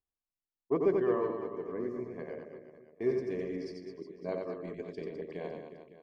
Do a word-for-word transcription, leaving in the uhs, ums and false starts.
With the girl with the raven hair, his days would never be the same again.